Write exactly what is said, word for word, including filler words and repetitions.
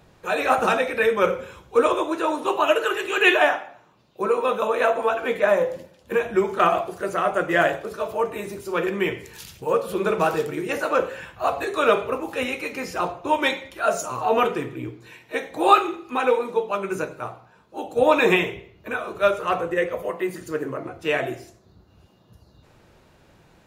खाली हाथ आने के टाइम पर वो लोगों को पूछा उसको पकड़ करके क्यों नहीं लाया? वो लोगों का गवाही आपको मालूम है क्या है? लूका उसका सात अध्याय उसका छियालीस वचन में बहुत सुंदर बात है प्रियो। ये सब आप देखो ना, प्रभु के एक एक शब्दों में क्या सामर्थ्य है प्रियो। एक कौन मानो उनको पकड़ सकता? वो कौन है ना? सात अध्याय का छियालीस वचन पढ़ना, छियालीस।